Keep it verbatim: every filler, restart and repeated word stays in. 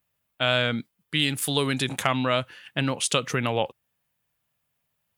um, being fluent in camera and not stuttering a lot.